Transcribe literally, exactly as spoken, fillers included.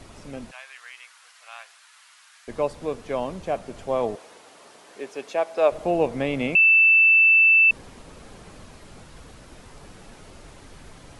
Daily reading for today. The Gospel of John, chapter twelve. It's a chapter full of meaning.